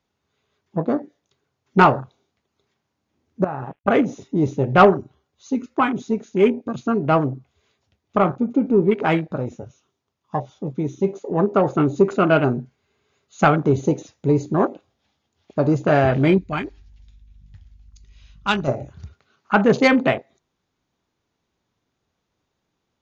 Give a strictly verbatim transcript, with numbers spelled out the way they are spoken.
Okay. Now the price is down six point six eight percent down from fifty-two week high prices of rupees one thousand six hundred seventy-six. Please note that is the main point. And uh, at the same time,